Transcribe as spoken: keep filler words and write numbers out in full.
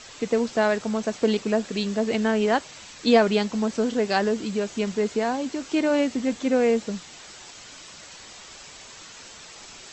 que te gustaba ver como esas películas gringas en Navidad y abrían como esos regalos y yo siempre decía, ay, yo quiero eso, yo quiero eso.